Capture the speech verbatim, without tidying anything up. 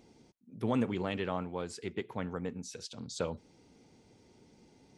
the one that we landed on was a Bitcoin remittance system. So